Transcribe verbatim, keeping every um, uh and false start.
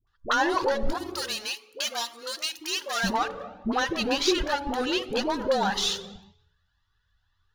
আরো অভ্যন্তরীণে এবং নদীর তীর বরাবর মাটি বেশিরভাগ পলি এবং দোআঁশ।